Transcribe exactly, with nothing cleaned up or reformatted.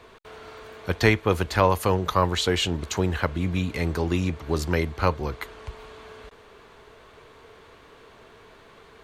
A tape of a telephone conversation between Habibi and Ghalib was made public.